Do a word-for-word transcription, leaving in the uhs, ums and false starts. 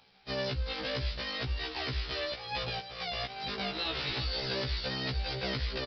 Love me.